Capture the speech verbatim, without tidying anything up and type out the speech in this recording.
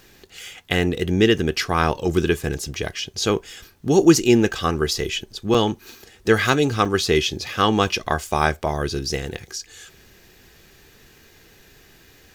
and admitted them at trial over the defendant's objection. So what was in the conversations? Well, they're having conversations. How much are five bars of Xanax?